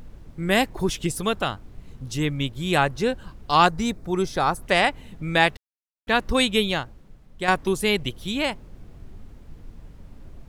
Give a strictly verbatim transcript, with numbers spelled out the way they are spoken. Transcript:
में खुशकिस्मत आं जे मिगी अज्ज "आदिपुरुष" आस्तै मैटां थ्होई गेइयां। क्या तुसें एह् दिक्खी ऐ?